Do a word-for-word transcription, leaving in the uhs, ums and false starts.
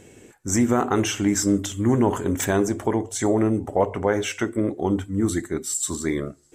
Sie war anschließend nur noch in Fernsehproduktionen, Broadway-Stücken und Musicals zu sehen.